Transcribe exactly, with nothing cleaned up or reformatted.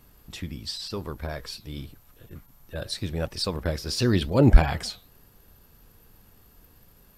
to the silver packs, the uh, excuse me, not the silver packs, the Series One packs.